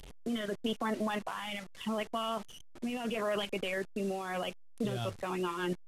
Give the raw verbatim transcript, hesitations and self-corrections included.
you know, the week went, went by and I'm kind of like, well, maybe I'll give her like a day or two more, like, who knows yeah. what's going on.